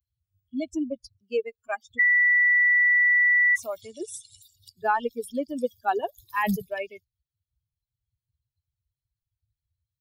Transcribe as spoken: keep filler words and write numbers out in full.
little bit gave a crush to saute this. Garlic is little bit color. Add the dried